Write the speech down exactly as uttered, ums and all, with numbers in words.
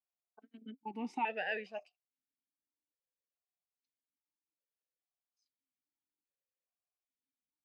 إمم، الموضوع صعب أوي شكله.